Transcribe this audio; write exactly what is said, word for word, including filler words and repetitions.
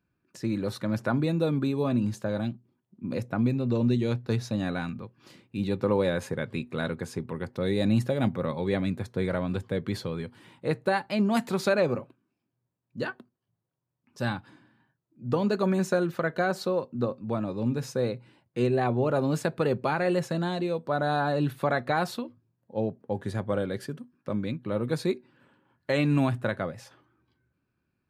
Sí, los que me están viendo en vivo en Instagram están viendo dónde yo estoy señalando. Y yo te lo voy a decir a ti, claro que sí, porque estoy en Instagram, pero obviamente estoy grabando este episodio. Está en nuestro cerebro. ¿Ya? O sea, ¿dónde comienza el fracaso? Do- bueno, ¿dónde se elabora, dónde se prepara el escenario para el fracaso? O, o quizás para el éxito también, claro que sí. En nuestra cabeza.